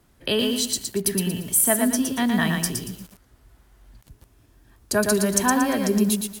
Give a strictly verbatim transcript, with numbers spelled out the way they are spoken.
aged between seventy and ninety. Doctor Natalia Dimitrieva